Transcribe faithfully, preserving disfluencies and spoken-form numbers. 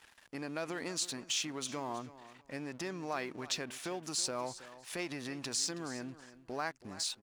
In another instant she was gone, and the dim light which had filled the cell faded into Cimmerian blackness.